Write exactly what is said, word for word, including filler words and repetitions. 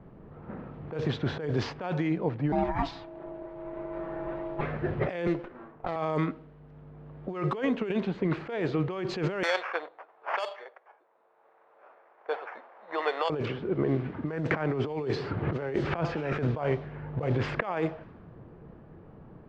That is to say, the study of the universe. And um, we're going through an interesting phase, although it's a very ancient subject. Human knowledge, I mean, mankind was always very fascinated by, by the sky.